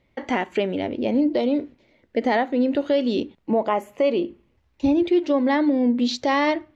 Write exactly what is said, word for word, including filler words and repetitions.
تفره میروی، یعنی داریم به طرف میگیم تو خیلی مقصری. یعنی توی جمله‌مون بیشتر